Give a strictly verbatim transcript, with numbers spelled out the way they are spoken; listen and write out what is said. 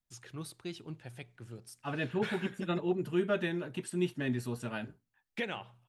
Es ist knusprig und perfekt gewürzt. Aber den Tofu gibst du dann oben drüber, den gibst du nicht mehr in die Soße rein. Genau.